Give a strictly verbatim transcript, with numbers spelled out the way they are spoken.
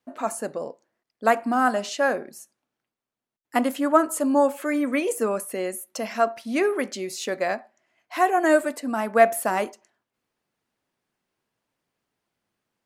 possible, like Marla shows. And if you want some more free resources to help you reduce sugar, head on over to my website